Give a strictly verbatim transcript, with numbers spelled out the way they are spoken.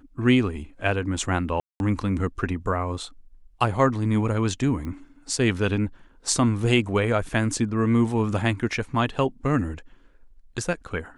Really, added Miss Randolph, wrinkling her pretty brows, I hardly knew what I was doing, save that in some vague way I fancied the removal of the handkerchief might help Bernard. Is that clear?